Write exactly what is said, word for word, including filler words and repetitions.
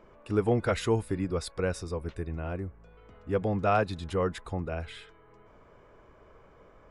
que levou um cachorro ferido às pressas ao veterinário, e a bondade de George Condash.